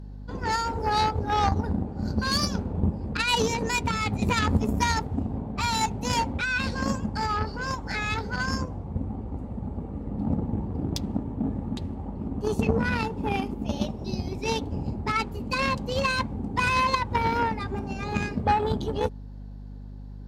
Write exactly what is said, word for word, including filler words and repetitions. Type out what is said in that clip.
I use my daughter's office soap. And then I home, I home, I home. This is my perfect music. Mommy, can you